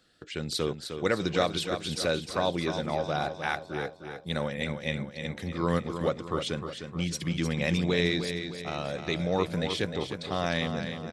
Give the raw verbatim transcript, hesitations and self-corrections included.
So, so whatever the job description says probably isn't all that accurate, you know, and, and, and congruent with what the person needs to be doing anyways. Uh, they morph and they shift over time. And,